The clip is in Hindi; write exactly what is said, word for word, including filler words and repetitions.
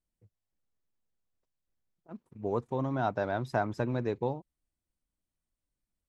मैम बहुत फ़ोनों में आता है मैम, सैमसंग में देखो।